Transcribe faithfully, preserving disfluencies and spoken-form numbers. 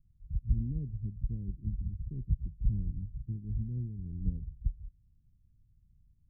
The lead had dried into the surface of the pond, and it was no longer lead.